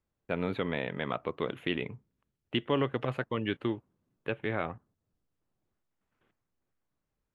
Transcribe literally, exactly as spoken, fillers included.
Ese anuncio me, me mató todo el feeling. Tipo lo que pasa con YouTube. ¿Te has fijado?